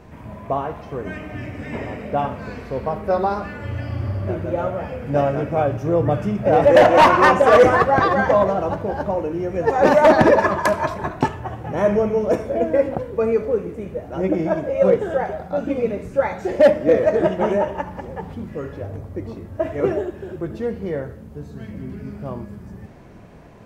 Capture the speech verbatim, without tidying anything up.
by tree. I'm doctor. So if I fell out, you'd be all right. No, they'd probably drill my teeth out. Right, right, right. You fall out, I'm calling E M S. nine one one. But he'll pull your teeth out. He'll, he'll, extract, he'll give you an extraction. Yeah, you do that. Tooth hurt you, I can fix you. Yeah. But you're here. This is you, you come